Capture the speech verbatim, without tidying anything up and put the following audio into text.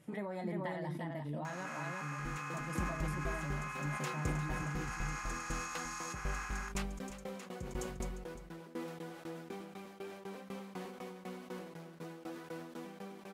Siempre voy a alentar a la gente a que lo haga, porque es súper, súper